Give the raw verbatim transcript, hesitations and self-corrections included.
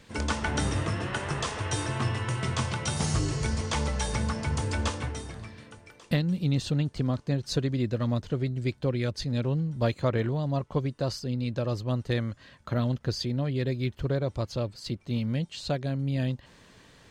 Էն իննսունինք թիմակներ ծրիվի դրամատրվին Վիկտորիացիներուն բայկարելու համար կովիդ տասնինը դարազբան թեմ Crown Casino երեք իր թուրերը բացավ Սիդնեի մեջ, սակայն միայն